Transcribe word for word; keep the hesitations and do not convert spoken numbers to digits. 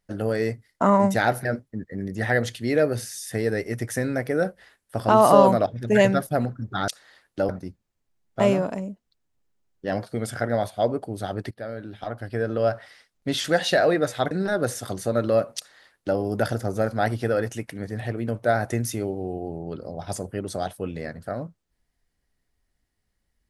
اللي هو ايه، انت اه عارفه ان إن دي حاجه مش كبيره، بس هي ضايقتك سنه كده، اه فخلصانه اه لو حصل حاجه فهمت. تافهه ممكن تعدي. لو دي فاهمه. ايوه ايوه. يعني ممكن تكوني مثلا خارجه مع اصحابك وصاحبتك تعمل حركه كده اللي هو مش وحشه قوي بس حركه، بس خلصانه اللي هو لو دخلت هزرت معاكي كده وقالت لك كلمتين حلوين وبتاع هتنسي و- وحصل خير وصباح الفل يعني فاهمه.